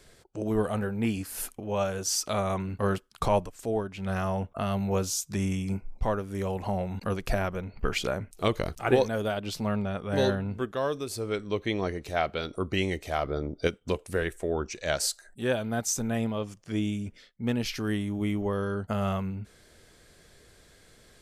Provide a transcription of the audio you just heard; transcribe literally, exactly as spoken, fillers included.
what we were underneath was, um, or called the forge now, um, was the part of the old home or the cabin per se. Okay. I well, didn't know that. I just learned that there. Well, and regardless of it looking like a cabin or being a cabin, it looked very forge-esque. Yeah, and that's the name of the ministry we were, um,